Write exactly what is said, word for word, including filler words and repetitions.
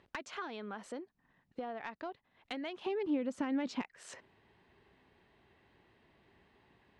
Italian lesson, the other echoed, and then came in here to sign my checks.